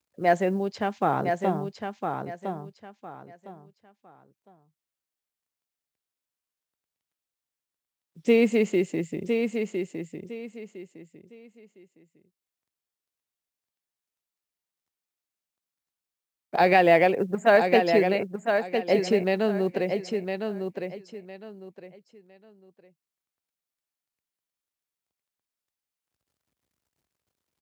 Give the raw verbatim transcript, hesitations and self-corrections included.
Me hacen mucha Me hacen falta. mucha Me hacen falta. mucha Me hacen falta. mucha falta. Sí, sí, sí, sí, sí. Sí, sí, sí, sí, sí. Sí, sí, sí, sí, sí. Sí, sí, sí, sí, sí. Hágale, hágale. Tú sabes que el Hágale, hágale. chisme Tú sabes que el el chisme chisme nos nutre. el chisme nos nutre. El chisme nos nutre. El chisme nos nutre.